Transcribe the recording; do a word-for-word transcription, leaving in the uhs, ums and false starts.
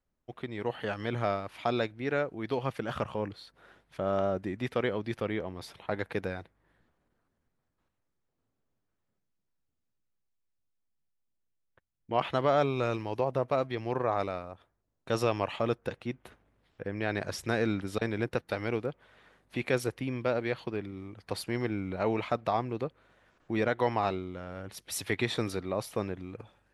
ممكن يروح يعملها في حلة كبيرة ويدوقها في الآخر خالص. فدي دي طريقة ودي طريقة مثلا، حاجة كده يعني. ما احنا بقى ال- الموضوع ده بقى بيمر على كذا مرحلة تأكيد، فاهمني؟ يعني أثناء الديزاين اللي انت بتعمله ده، في كذا تيم بقى بياخد التصميم اللي أول حد عامله ده، ويراجعوا مع السبيسيفيكيشنز اللي أصلا